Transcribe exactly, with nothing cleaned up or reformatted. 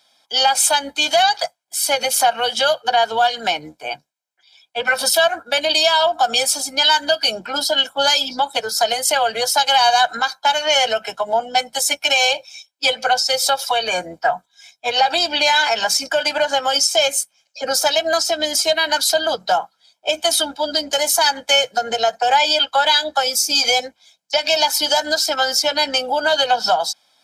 La santidad se desarrolló gradualmente. El profesor Ben Eliyahu comienza señalando que incluso en el judaísmo Jerusalén se volvió sagrada más tarde de lo que comúnmente se cree y el proceso fue lento. En la Biblia, en los cinco libros de Moisés, Jerusalén no se menciona en absoluto. Este es un punto interesante donde la Torá y el Corán coinciden, ya que la ciudad no se menciona en ninguno de los dos.